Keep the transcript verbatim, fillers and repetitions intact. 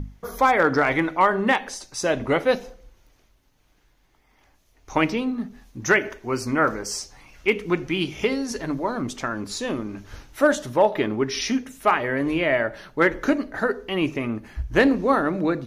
Fire dragon are next, said Griffith. Pointing, Drake was nervous. It would be his and Worm's turn soon. First Vulcan would shoot fire in the air where it couldn't hurt anything. Then Worm would